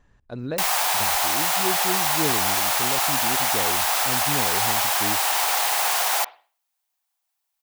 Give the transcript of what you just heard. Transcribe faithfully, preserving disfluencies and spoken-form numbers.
unless, that is, you agree willingly to let me do it again and know how to do